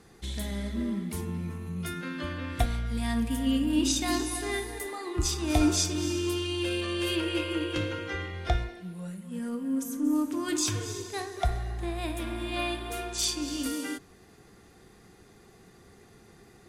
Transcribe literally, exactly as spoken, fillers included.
亮的相思梦前行，我有诉不尽的悲情。